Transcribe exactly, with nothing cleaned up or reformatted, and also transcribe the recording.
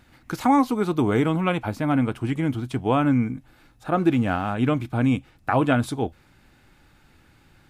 그 상황 속에서도 왜 이런 혼란이 발생하는가, 조직위는 도대체 뭐 하는 사람들이냐, 이런 비판이 나오지 않을 수가 없고.